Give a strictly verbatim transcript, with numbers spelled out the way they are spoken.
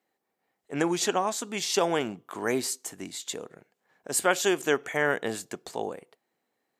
And then we should also be showing grace to these children, especially if their parent is deployed.